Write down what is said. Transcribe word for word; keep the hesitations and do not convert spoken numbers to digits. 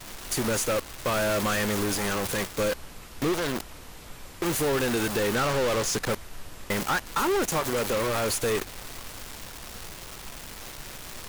too messed up by uh, Miami losing, I don't think. But moving moving forward into the day, not a whole lot else to cover. I, I want to talk about the Ohio State